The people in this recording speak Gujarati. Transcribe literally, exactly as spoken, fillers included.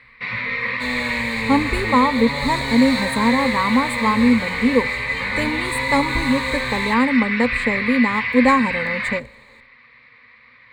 હમ્પીમાં વિઠ્ઠલ અને હઝારા રામાસ્વામી મંદિરો તેમની સ્તંભયુક્ત કલ્યાણ મંડપ શૈલીના ઉદાહરણો છે.